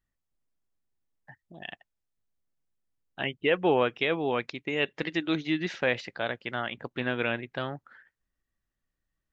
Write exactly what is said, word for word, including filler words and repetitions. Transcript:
Aqui é boa, aqui é boa. Aqui tem é, trinta e dois dias de festa, cara, aqui na, em Campina Grande. Então,